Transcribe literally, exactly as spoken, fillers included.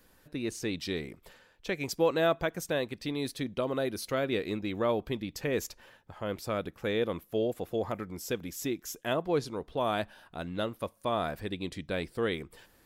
the S C G. Checking sport now, Pakistan continues to dominate Australia in the Rawalpindi Test. The home side declared on four for four hundred seventy-six. Our boys in reply are none for five heading into day three.